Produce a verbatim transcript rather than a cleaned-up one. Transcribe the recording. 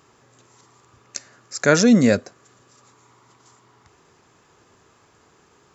скажи нет